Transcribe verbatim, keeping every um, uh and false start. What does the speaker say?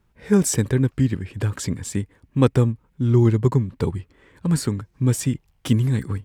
Health ꯁꯦꯟꯇꯔꯅ ꯄꯤꯔꯤꯕ ꯍꯤꯗꯥꯛꯁꯤꯡ ꯑꯁꯤ ꯃꯇꯝ ꯂꯣꯏꯔꯕꯒꯨꯝ ꯇꯧꯋꯤ ꯑꯃꯁꯨꯡ ꯃꯁꯤ ꯀꯤꯅꯤꯡꯉꯥꯏ ꯑꯣꯏ꯫